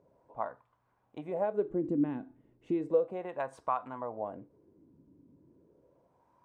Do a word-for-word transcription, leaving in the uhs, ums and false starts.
Park. If you have the printed map, she is located at spot number one.